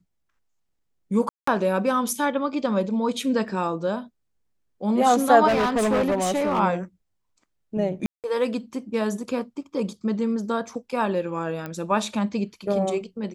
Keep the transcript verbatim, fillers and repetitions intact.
Yok herhalde ya. Bir Amsterdam'a gidemedim. O içimde kaldı. Onun Bir dışında ama Amsterdam yani yapalım o şöyle bir zaman şey var. seninle. Ne? Ülkelere gittik, gezdik, ettik de gitmediğimiz daha çok yerleri var yani. Mesela başkente gittik, ikinciye Ya. gitmedik.